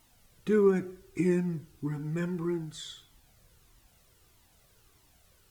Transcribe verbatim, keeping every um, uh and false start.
Do it in remembrance